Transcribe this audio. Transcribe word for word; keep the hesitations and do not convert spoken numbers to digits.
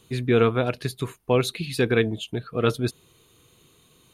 zbiorowe artystów polskich i zagranicznych oraz występów